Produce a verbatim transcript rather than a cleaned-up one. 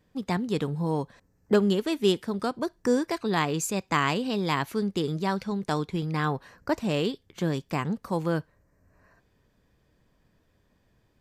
mươi tám giờ đồng hồ, đồng nghĩa với việc không có bất cứ các loại xe tải hay là phương tiện giao thông tàu thuyền nào có thể rời cảng Kover.